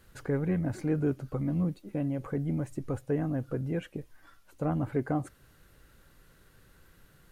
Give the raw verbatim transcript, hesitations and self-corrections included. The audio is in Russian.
В близкое время следует упомянуть и о необходимости постоянной поддержки стран африканского